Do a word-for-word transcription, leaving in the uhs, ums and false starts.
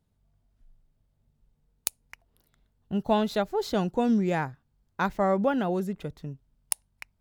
Nkɔmhyɛfo hyɛ nkɔm wie a, afɔrebɔ na wodzi twɛto no.